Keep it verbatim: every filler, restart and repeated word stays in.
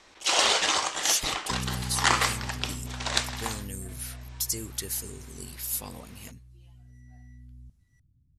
Villeneuve, still dutifully following him.